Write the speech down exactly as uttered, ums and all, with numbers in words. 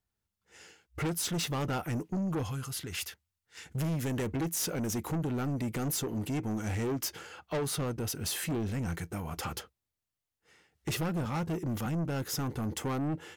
Plötzlich war da ein ungeheures Licht, wie wenn der Blitz eine Sekunde lang die ganze Umgebung erhellt, außer dass es viel länger gedauert hat. Ich war gerade im Weinberg Saint-Antoine